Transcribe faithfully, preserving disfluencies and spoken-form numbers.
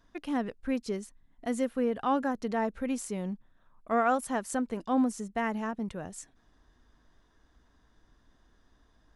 Cabot preaches as if we had all got to die pretty soon, or else have something almost as bad happen to us.